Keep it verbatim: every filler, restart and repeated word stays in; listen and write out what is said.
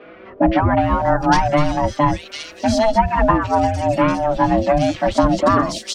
Majority owner Ray Davis says he's been thinking about releasing Daniels and his duties for some time.